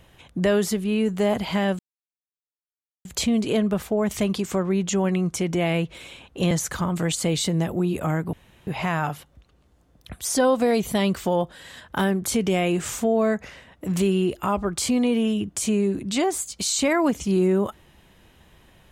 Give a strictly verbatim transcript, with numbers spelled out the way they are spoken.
Those of you that have tuned in before, thank you for rejoining today in this conversation that we are going to have. I'm so very thankful um, today for the opportunity to just share with you